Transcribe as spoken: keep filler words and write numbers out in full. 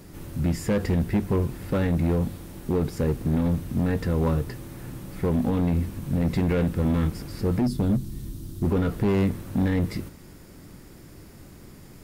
be certain people find your website no matter what, from only nineteen rand per month. So this one we're gonna pay ninety